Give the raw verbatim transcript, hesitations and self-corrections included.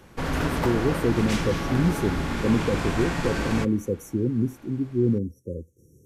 Das Tore sollte man verschließen, damit der Geruch der Kanalisation nicht in die Wohnung steigt.